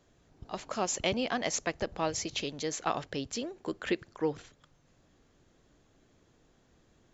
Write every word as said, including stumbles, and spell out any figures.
Of course, any unexpected policy changes out of Beijing could cripple growth.